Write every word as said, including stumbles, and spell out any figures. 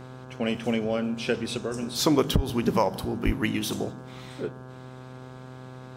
twenty twenty-one Chevy Suburbans? Some of the tools we developed will be reusable. Good.